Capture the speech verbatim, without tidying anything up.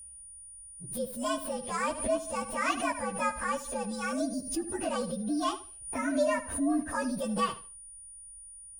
जिसले सरकार भ्रष्टाचार का पर्दाफाश करने वाले की चुप कराई दिंदी है तां मेरा खून खौली जंदा है।